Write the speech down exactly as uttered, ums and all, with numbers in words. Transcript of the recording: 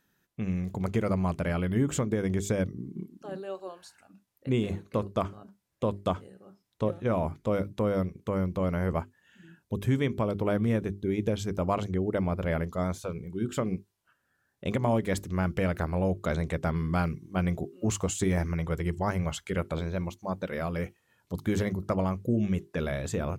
mm, kun mä kirjoitan materiaalia, niin yksi on tietenkin se... Tai Leo Holmström. Niin, totta, totta. To, joo, toi, toi, on, toi on toinen hyvä. Mm. Mutta hyvin paljon tulee mietittyä itse sitä, varsinkin uuden materiaalin kanssa. Niin kuin yksi on, enkä mä oikeasti, mä en pelkää, mä loukkaisin ketään, mä en, mä en niin kuin usko siihen, mä niin kuin jotenkin vahingossa kirjoittaisin semmoista materiaalia, mutta kyllä se niin kuin tavallaan kummittelee siellä